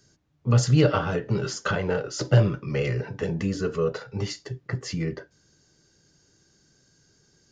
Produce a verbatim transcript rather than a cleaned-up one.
Was wir erhalten, ist keine Spam-Mail, denn diese wird nicht gezielt